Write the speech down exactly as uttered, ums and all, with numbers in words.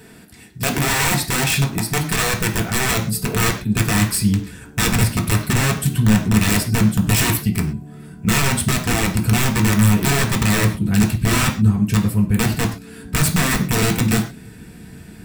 Die Railway Station ist nicht gerade der einleitendste Ort in der Galaxie, aber es gibt dort genug zu tun, um Reisenden zu beschäftigen. Nahrungsmittel, die Kranken werden hier eher gebraucht und einige Piraten haben schon davon berichtet, dass man gelegentlich